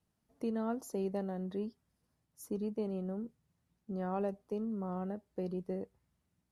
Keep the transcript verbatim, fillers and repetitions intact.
சினத்தினால் செய்த நன்றி சிறிதெனினும் ஞாலத்தின் மானப் பெரிது.